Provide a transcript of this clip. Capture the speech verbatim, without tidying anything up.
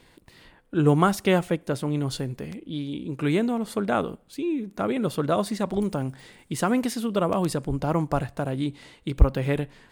lo más que afecta son inocentes, y incluyendo a los soldados. Sí, está bien, los soldados sí se apuntan y saben que ese es su trabajo y se apuntaron para estar allí y proteger